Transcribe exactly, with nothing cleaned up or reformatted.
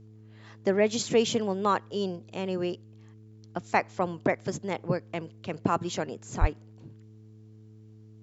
The registration will not in any way affect from Breakfast Network and can publish on its site.